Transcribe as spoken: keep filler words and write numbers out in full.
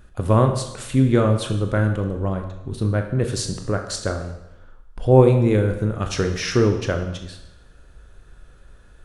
Advanced a few yards from the band on the right was a magnificent black stallion, pawing the earth and uttering shrill challenges.